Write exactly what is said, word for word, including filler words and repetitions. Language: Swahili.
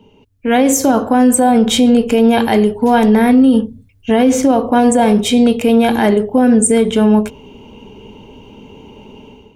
Rais wa kwanza nchini Kenya alikuwa nani? Rais wa kwanza nchini Kenya alikuwa Mzee Jomo Kenyatta.